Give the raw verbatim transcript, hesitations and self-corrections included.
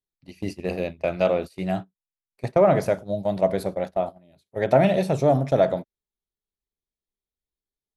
difíciles de entender del cine, que está bueno que sea como un contrapeso para Estados Unidos, porque también eso ayuda mucho a la